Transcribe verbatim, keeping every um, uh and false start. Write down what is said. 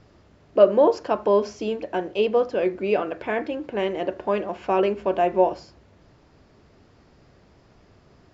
but most couples seemed unable to agree on a parenting plan at the point of filing for divorce